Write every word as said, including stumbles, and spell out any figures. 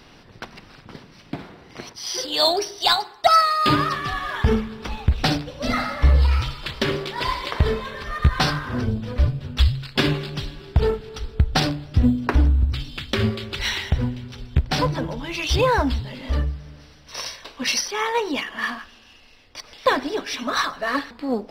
邱小东，他怎么会是这样子的人？我是瞎了眼了？他到底有什么好的？不